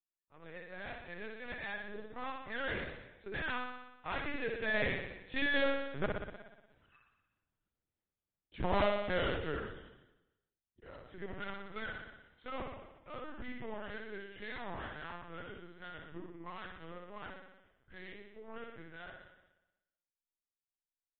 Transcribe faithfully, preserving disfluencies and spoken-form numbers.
So now I need to say two, two characters. Yeah, see what I'm saying? So other people are in this channel right now that is kind of who mine look like. Pay for it, is that